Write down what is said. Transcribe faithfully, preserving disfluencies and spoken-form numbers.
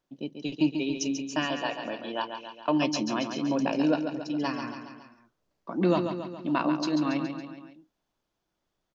Thế thì chính sai là bởi vì là ông này chỉ nói trên một đại lượng, đó chính là con đường, nhưng mà ông chưa nói